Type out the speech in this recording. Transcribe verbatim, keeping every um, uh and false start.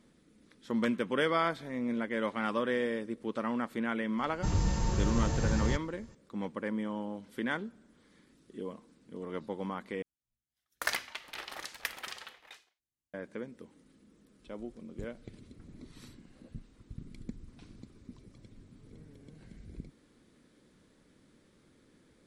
Son veinte pruebas en las que los ganadores disputarán una final en Málaga del uno al tres de noviembre como premio final. Y bueno, yo creo que poco más que este evento. Chabu, cuando quieras.